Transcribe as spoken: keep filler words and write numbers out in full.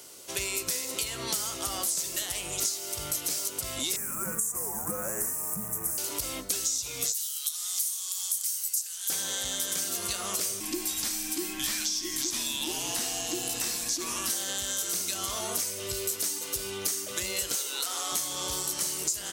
Baby, in my arms tonight. Yeah, that's alright. But she's a long time gone. Yeah, she's a long time gone. Been a long time.